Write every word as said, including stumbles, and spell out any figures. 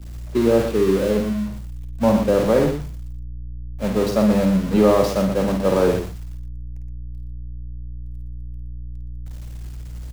Iba a estudiar en Monterrey, entonces también iba bastante a Monterrey.